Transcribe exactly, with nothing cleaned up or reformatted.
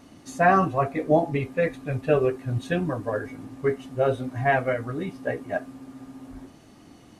Sounds like it won't be fixed until the consumer version, which doesn't have a release date yet.